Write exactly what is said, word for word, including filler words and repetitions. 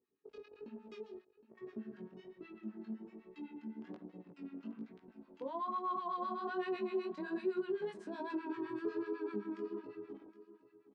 Why do you listen